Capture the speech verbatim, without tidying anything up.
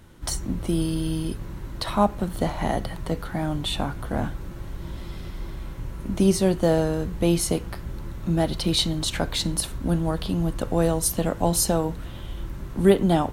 the top of the head, the crown chakra. These are the basic meditation instructions when working with the oils that are also written out